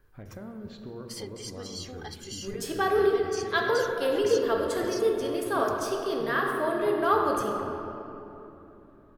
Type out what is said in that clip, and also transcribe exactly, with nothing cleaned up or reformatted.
ସେ disposition astucieux ବୁଝିପାରୁନି ଆପଣ କେମିତି ଭାବୁଛନ୍ତି ଯେ ଜିନିଷ ଅଛି କି ନା ଫୋନରେ ନ ବୁଝି